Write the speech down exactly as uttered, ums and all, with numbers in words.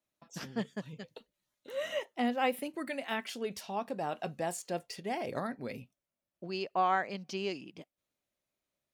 Absolutely. And I think we're going to actually talk about a best of today, aren't we? We are indeed.